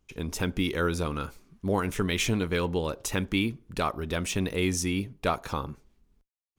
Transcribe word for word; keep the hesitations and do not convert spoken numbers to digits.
in Tempe, Arizona. More information available at tempe dot redemption a z dot com.